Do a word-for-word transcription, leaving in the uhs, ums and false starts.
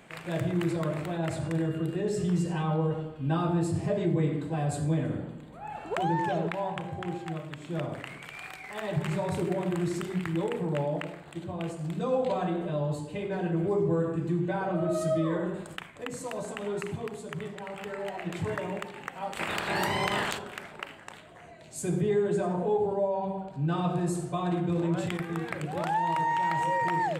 that he was our class winner for this. He's our novice heavyweight class winner for the Delmarva portion of the show. And he's also going to receive the overall because nobody else came out of the woodwork to do battle with Severe. They saw some of those posts of him out there on the trail. Out there. Severe is our overall novice bodybuilding champion for the Delmarva Classic portion